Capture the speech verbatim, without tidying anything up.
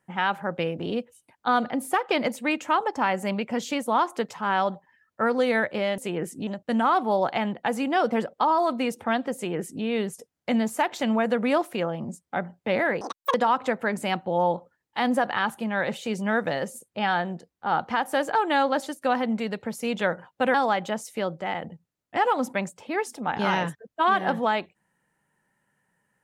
have her baby. Um, and second, it's re-traumatizing because she's lost a child earlier in you know, the novel. And as you know, there's all of these parentheses used in this section where the real feelings are buried. The doctor, for example, ends up asking her if she's nervous. And uh, Pat says, oh, no, let's just go ahead and do the procedure. But oh, I just feel dead. That almost brings tears to my yeah. eyes. The thought yeah. of like,